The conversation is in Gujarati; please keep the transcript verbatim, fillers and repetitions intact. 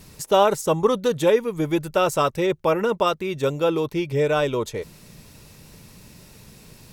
વિસ્તાર સમૃદ્ધ જૈવ વિવિધતા સાથે પર્ણપાતી જંગલોથી ઘેરાયેલો છે.